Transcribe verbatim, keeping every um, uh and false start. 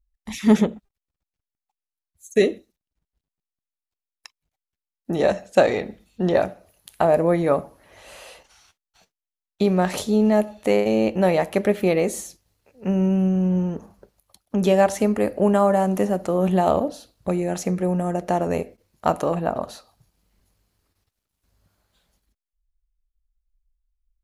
Sí, ya, está bien. Ya. A ver, voy yo. Imagínate, no, ya, ¿qué prefieres? Mm, ¿llegar siempre una hora antes a todos lados o llegar siempre una hora tarde a todos lados?